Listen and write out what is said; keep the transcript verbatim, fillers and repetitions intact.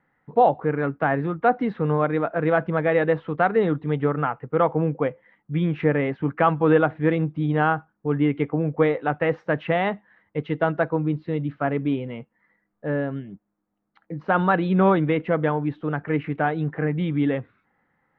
poco in realtà, i risultati sono arriva- arrivati magari adesso tardi nelle ultime giornate, però comunque vincere sul campo della Fiorentina vuol dire che comunque la testa c'è e c'è tanta convinzione di fare bene. Um, il San Marino invece abbiamo visto una crescita incredibile,